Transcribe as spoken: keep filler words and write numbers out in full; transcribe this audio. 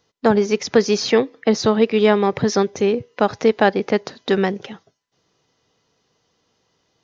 Dans les expositions, elles sont régulièrement présentées portées par des têtes de mannequins.